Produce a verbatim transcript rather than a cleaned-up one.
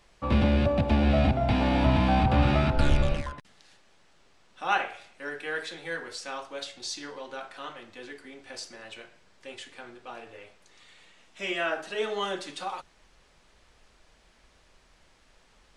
Hi, Eric Erickson here with Southwestern Cedar Oil dot com and Desert Green Pest Management. Thanks for coming by today. Hey, uh, today I wanted to talk